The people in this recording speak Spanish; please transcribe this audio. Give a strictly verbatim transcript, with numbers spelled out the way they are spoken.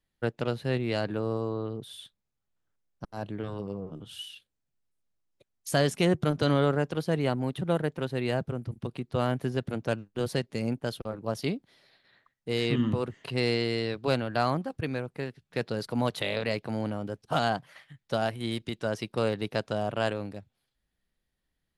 retrocedería a los, a los, ¿sabes qué? De pronto no lo retrocedería mucho, lo retrocedería de pronto un poquito antes, de pronto a los setentas o algo así. Eh, Hmm. porque, bueno, la onda primero que, que todo es como chévere, hay como una onda toda, toda hippie, toda psicodélica, toda raronga.